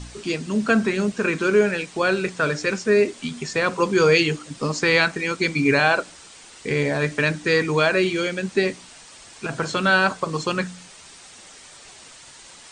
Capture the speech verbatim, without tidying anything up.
porque nunca han tenido un territorio en el cual establecerse y que sea propio de ellos. Entonces han tenido que emigrar eh, a diferentes lugares y obviamente las personas cuando son